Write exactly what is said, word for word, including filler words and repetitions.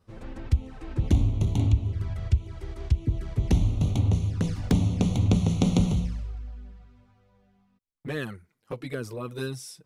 Man, hope you guys love this.